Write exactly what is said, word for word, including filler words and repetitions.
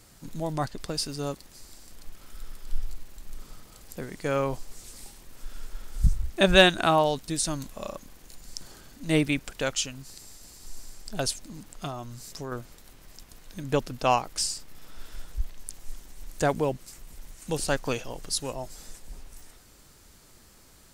more marketplaces up. There we go. And then I'll do some uh, Navy production as um, for and build the docks. That will most likely help as well.